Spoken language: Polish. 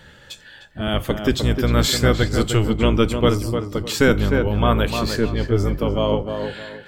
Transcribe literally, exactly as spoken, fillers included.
A faktycznie ten nasz świadek zaczął wyglądać bardzo, bardzo tak średnio, bo Manek się średnio prezentował.